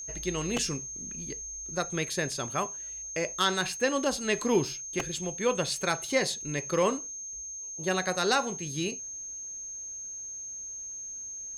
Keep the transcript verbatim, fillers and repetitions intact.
επικοινωνήσουν, that makes sense somehow, ε, ανασταίνοντας νεκρούς και χρησιμοποιώντας στρατιές νεκρών για να καταλάβουν τη γη